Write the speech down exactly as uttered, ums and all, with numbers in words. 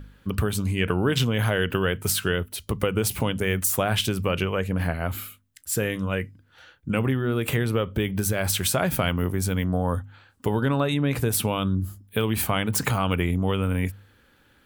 the person he had originally hired to write the script, but by this point they had slashed his budget like in half, saying like, nobody really cares about big disaster sci-fi movies anymore, but we're going to let you make this one. It'll be fine. It's a comedy more than anything.